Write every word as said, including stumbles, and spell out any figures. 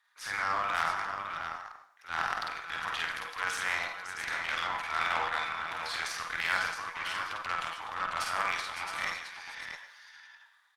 Senado, la, la, el proyecto pues, de, de cambiar la jornada laboral, no sé si lo quería hacer por consulta, pero tampoco la pasaron y somos que